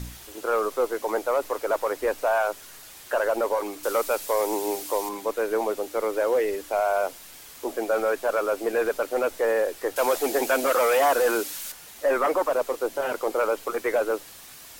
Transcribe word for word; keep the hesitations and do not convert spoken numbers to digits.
el central europeo que comentabas, porque la policía está cargando con pelotas, con, con botes de humo y con chorros de agua y está intentando echar a las miles de personas que, que estamos intentando rodear el, el banco para protestar contra las políticas del